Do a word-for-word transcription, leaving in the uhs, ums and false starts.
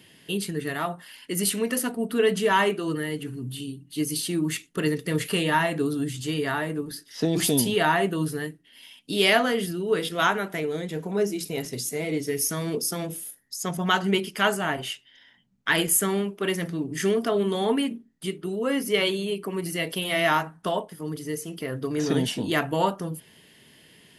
no geral, existe muito essa cultura de idol, né? De, de, de existir os, por exemplo, tem os K-idols, os J-idols, Sim, os sim. T-idols, né? E elas duas, lá na Tailândia, como existem essas séries, elas são, são, são formados meio que casais. Aí são, por exemplo, junta o nome de duas, e aí, como dizer, quem é a top, vamos dizer assim, que é a Sim, dominante, sim. e a bottom